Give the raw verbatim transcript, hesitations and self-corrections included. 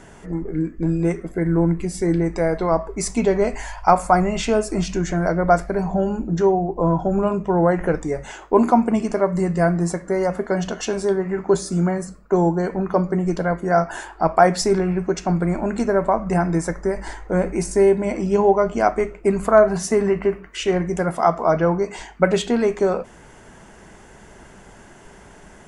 ले फिर लोन किससे लेता है, तो आप इसकी जगह आप फाइनेंशियल इंस्टीट्यूशन, अगर बात करें होम जो होम लोन प्रोवाइड करती है उन कंपनी की तरफ ध्यान दे सकते हैं, या फिर कंस्ट्रक्शन से रिलेटेड कुछ सीमेंट तो हो गए उन कंपनी की तरफ, या पाइप से रिलेटेड कुछ कंपनी उनकी तरफ आप ध्यान दे सकते हैं। इससे में ये होगा कि आप एक इंफ्रा से रिलेटेड शेयर की तरफ आप आ जाओगे, बट स्टिल एक